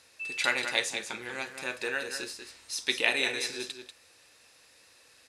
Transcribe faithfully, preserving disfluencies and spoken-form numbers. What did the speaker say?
to try to entice me to come here to have dinner. This is spaghetti, and this is a